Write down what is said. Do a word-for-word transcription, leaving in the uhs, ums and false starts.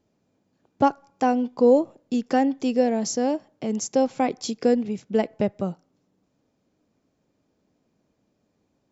Pak Thong Ko Ikan Tiga Rasa and Stir Fried Chicken with Black Pepper